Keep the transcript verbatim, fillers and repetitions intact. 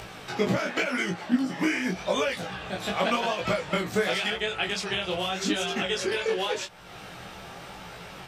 The Pat Beverly used to be a Laker. I'm not a Pat Beverly fan. I guess, I guess we're gonna have to watch. Uh, I guess we're gonna have to watch.